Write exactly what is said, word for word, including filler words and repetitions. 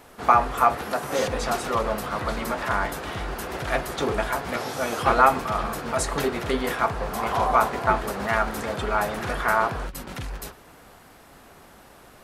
ปั๊มครับนักเตะในชาสโลลงครับวันนี้มาถ่ายแอดจูดนะครับในคอลัมน์ masculinity ครับผมขอฝากติดตามผลงานเดือนตุลาคมนะครับ